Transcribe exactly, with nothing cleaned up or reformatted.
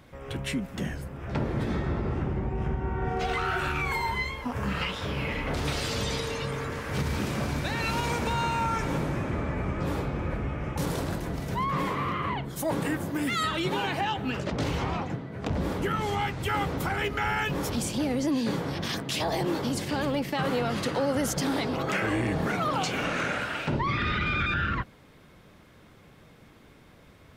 to cheat death. What are you? Man overboard! Forgive me! Now you gotta help me! You want your payment? He's here, isn't he? I'll kill him. He's finally found you after all this time. Payment.